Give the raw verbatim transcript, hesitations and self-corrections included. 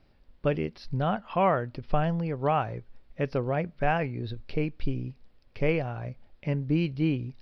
but it's not hard to finally arrive at the right values of K P, K I, and B D